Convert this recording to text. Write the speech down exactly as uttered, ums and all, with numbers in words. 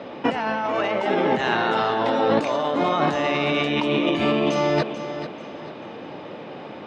Chào em nào có hay.